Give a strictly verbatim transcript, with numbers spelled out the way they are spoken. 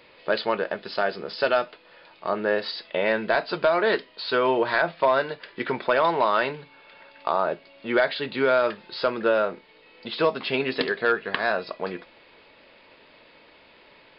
But I just wanted to emphasize on the setup on this, and that's about it. So have fun. You can play online. Uh, you actually do have some of the, you still have the changes that your character has when you